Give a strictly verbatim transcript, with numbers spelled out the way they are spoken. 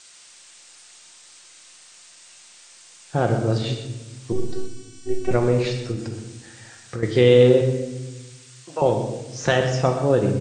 Cara, eu gosto de tudo. Literalmente tudo. Porque, bom, séries favoritas.